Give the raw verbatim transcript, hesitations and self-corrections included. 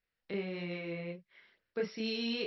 Eh, pues sí,